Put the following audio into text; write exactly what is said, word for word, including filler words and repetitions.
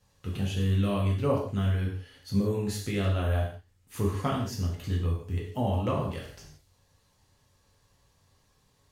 Då kanske i lagidrott när du som ung spelare får chansen att kliva upp i A-laget.